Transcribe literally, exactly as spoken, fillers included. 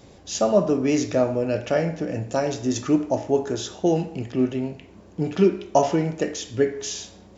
Some of the ways governments are trying to entice this group of workers home including include offering tax breaks